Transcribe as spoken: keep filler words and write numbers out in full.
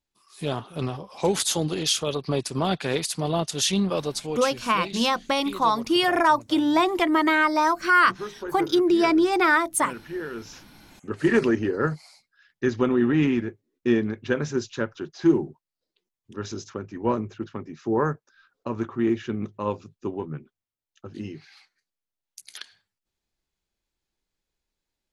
ja, een hoofdzonde is waar dat mee te maken heeft, maar laten we zien wat dat woordje ด้วยแขกเนี่ยเป็นของที่เรากินเล่นกันมานานแล้วค่ะคนอินเดียเนี่ยนะจะ repeatedly here is when we read in Genesis chapter two verses twenty-one through twenty-four of the creation of the woman of Eve